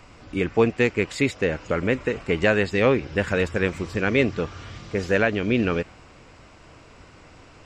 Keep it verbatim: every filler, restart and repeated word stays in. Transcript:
Y el puente que existe actualmente, que ya desde hoy deja de estar en funcionamiento, que es del año mil novecientos